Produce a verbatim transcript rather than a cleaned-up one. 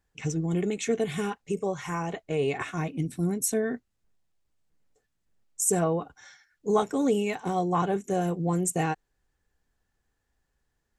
because we wanted to make sure that ha- people had a high influencer. So luckily, a lot of the ones that